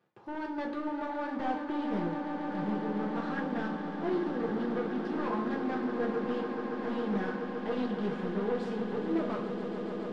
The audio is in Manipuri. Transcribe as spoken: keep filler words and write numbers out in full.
ꯐꯣꯟ ꯑꯗꯨ ꯃꯉꯣꯟꯗ ꯄꯤꯒꯅꯨ ꯀꯔꯤꯒꯨꯝꯕ ꯃꯍꯥꯛꯅ ꯑꯩꯒꯤ ꯅꯣꯛꯅꯤꯡꯕ ꯚꯤꯗꯤꯑꯣ ꯑꯃ ꯅꯝꯂꯕꯗꯤ ꯑꯩꯅ ꯑꯩꯒꯤ ꯐꯣꯂꯣꯋꯔꯁꯤꯡ ꯄꯨꯝꯅꯃꯛ